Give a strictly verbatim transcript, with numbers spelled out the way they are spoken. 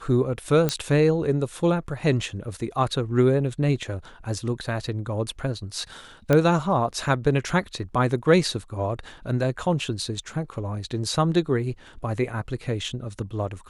who at first fail in the full apprehension of the utter ruin of nature as looked at in God's presence, though their hearts have been attracted by the grace of God and their consciences tranquilized in some degree by the application of the blood of